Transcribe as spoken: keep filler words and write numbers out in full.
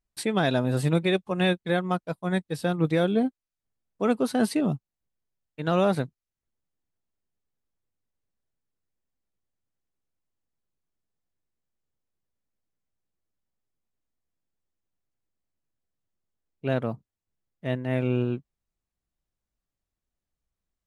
encima de la mesa. Si no quieres poner, crear más cajones que sean looteables, pone cosas encima. Y no lo hacen. Claro. En el,